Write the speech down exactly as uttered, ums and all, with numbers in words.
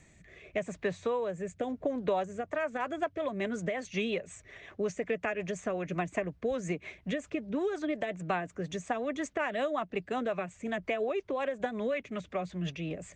Essas pessoas estão com doses atrasadas há pelo menos dez dias. O secretário de Saúde, Marcelo Puzzi, diz que duas unidades básicas de saúde estarão aplicando a vacina até oito horas da noite nos próximos dias.